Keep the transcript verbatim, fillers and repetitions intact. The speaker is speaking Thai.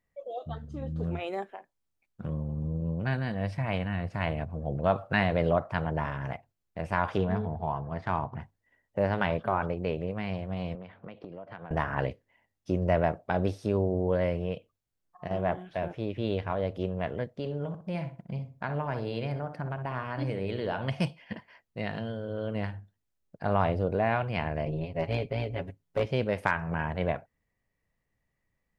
ไม่รู้ว่าอืจำชื่อถูกไหมมนะคะอืมน่าน่าจะใช่น่าจะใช่ครับผมผมก็น่าจะเป็นรสธรรมดาแหละแต่ซาวครีมอืมนะหัวหอมก็ชอบนะแต่สมัยก่อนค่ะเด็กๆนี่ไม่ไม่ไม่ไม่กินรสธรรมดาเลยกินแต่แบบบาร์บีคิวอะไรอย่างงี้แต่อ่าแบบแบบพี่ค่ะพี่เขาจะกินแบบเลิกกินรสเนี่ยเนี่ยอร่อยเนี่ยรสธรรมดาเนี่ยสีเหลืองเนี่ยเนี่ยเออเนี่ยอร่อยสุดแล้วเนี่ยอะไรอย่างงี้แต่ที่ที่แต่ไปที่ไปฟังมาที่แบบ